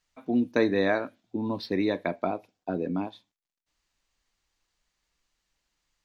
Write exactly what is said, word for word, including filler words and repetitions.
punta ideal uno sería capaz, además